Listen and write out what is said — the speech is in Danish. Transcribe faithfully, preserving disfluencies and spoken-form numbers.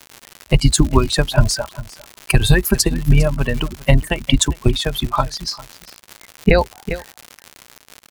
at de to workshops hang sammen. Kan du så ikke fortælle lidt mere om, hvordan du angreb de to workshops i praksis? Jo, jo.